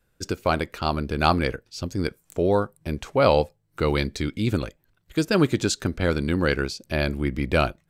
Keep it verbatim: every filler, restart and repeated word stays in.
is to find a common denominator, something that four and twelve go into evenly, because then we could just compare the numerators and we'd be done.